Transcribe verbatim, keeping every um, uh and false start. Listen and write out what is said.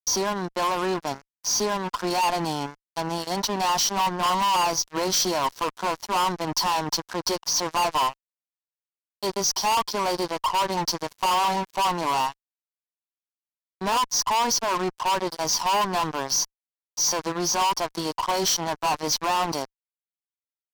serum bilirubin, serum creatinine, and the international normalized ratio for prothrombin time to predict survival. It is calculated according to the following formula. MELD scores are reported as whole numbers, so the result of the equation above is rounded.